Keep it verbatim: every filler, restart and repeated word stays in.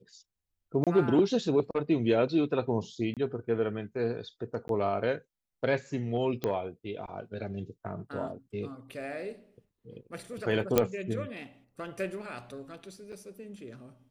Comunque, Ma Bruce, se vuoi farti un viaggio, io te la consiglio perché è veramente spettacolare. Prezzi molto alti, ah, veramente tanto ah, alti. ok. Eh, Ma scusa, Fai ma la questo colazione. viaggione quanto è durato? Quanto siete stati in giro?